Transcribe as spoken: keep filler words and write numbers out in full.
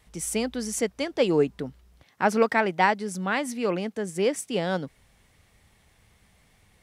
de cento e setenta e oito. As localidades mais violentas este ano